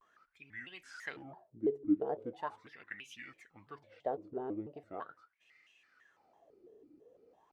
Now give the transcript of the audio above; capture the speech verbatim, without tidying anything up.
Die Müritz-Z U wird privatwirtschaftlich organisiert und durch die Stadt Wagen gefahren.